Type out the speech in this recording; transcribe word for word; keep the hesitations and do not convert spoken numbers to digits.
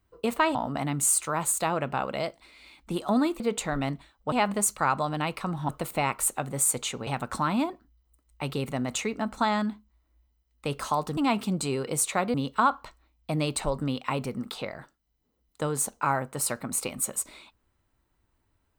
If I'm home and I'm stressed out about it, the only thing to determine when I have this problem and I come home with the facts of this situation. I have a client, I gave them a treatment plan, they called me. The thing I can do is try to me up, and they told me I didn't care. Those are the circumstances.